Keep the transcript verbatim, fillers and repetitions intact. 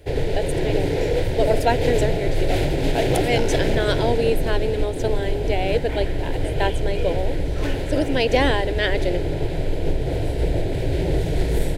That's kind of what reflectors are here to do. I love and that. I'm not always having the most aligned day, but like that's, that's my goal. So with my dad, imagine